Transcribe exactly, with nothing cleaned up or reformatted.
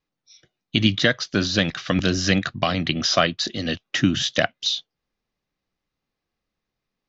It ejects the zinc from the zinc binding sites in two steps.